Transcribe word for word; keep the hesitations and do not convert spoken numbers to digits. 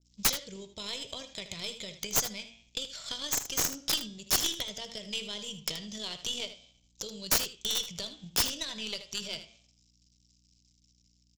जब रोपाई और कटाई करते समय एक खास किस्म की मिट्टी पैदा करने वाली गंध आती है तो मुझे एकदम घिन आने लगती है।